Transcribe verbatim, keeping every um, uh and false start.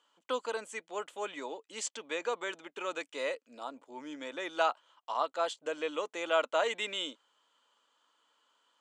Cryptocurrency portfolio ಇಷ್ಟು ಬೇಗ ಬೆಳೆದ್ಬಿಟ್ಟಿರೋದಕ್ಕೆ ನಾನ್ ಭೂಮಿ ಮೇಲೆ ಇಲ್ಲ, ಆಕಾಶ್ದಲ್ಲೆಲ್ಲೋ ತೇಲಾಡ್ತಾ ಇದೀನಿ.